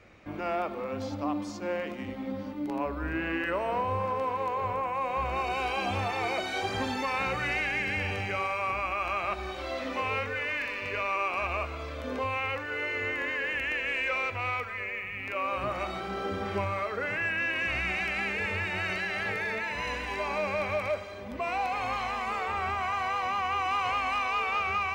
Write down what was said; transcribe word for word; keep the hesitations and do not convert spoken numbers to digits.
Never stop saying Maria, Maria, Maria, Maria, Maria, Maria, Maria.